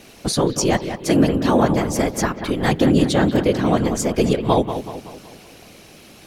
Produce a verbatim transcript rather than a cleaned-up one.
數字啊，證明偷運人蛇集團啊，經已將佢哋偷運人蛇嘅業務